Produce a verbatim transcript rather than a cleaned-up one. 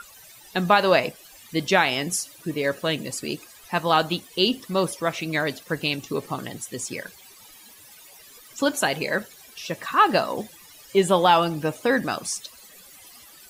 And by the way, the Giants, who they are playing this week, have allowed the eighth most rushing yards per game to opponents this year. Flip side here, Chicago is allowing the third most.